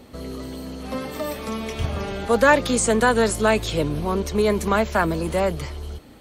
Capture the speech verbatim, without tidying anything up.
Podarkes and others like him want me and my family dead.